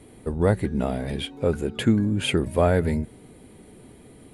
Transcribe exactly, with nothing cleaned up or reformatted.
recognize of the two surviving